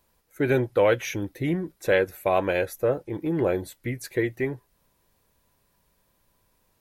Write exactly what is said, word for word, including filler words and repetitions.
Für den deutschen Teamzeitfahrmeister im Inline-Speedskating